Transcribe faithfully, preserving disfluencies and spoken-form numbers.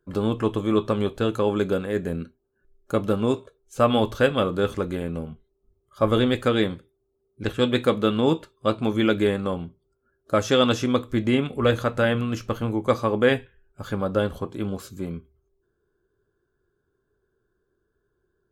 קפדנות לא תוביל אותם יותר קרוב לגן עדן. קפדנות שמה אתכם על הדרך לגיהנום. חברים יקרים, לחיות בקפדנות רק מוביל לגיהנום. כאשר אנשים מקפידים, אולי חטאים לא נשפכים כל כך הרבה, אך הם עדיין חוטאים מוסווים.